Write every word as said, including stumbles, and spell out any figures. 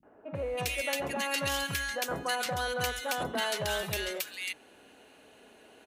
ಜನಪದ ಲೋಕದಾಗ